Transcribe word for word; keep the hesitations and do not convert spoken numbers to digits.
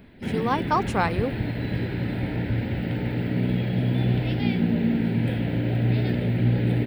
If you like, I'll try you.